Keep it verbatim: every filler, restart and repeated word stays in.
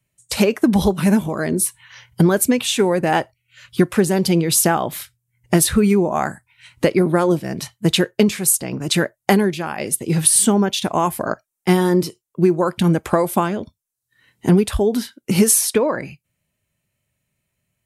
take the bull by the horns and let's make sure that you're presenting yourself as who you are, that you're relevant, that you're interesting, that you're energized, that you have so much to offer. And we worked on the profile and we told his story.